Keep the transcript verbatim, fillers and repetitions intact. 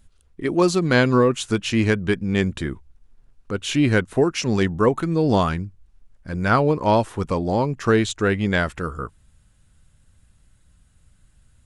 It was a manroach that she had bitten into, but she had fortunately broken the line and now went off with a long trace dragging after her.